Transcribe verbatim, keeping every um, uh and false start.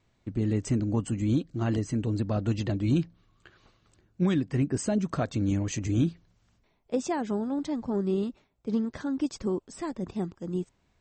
Bele Tend Gozuji, Nale Sindonziba Dojidandui, Will drink Sanjuka in Roshujui. A 下容龙占控呢，drink 康吉头萨的天不个呢。